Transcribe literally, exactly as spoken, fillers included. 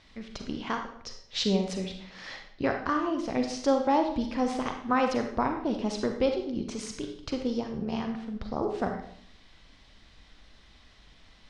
to be helped, she answered. Your eyes are still red because that miser Barmbig has forbidden you to speak to the young man from Plover.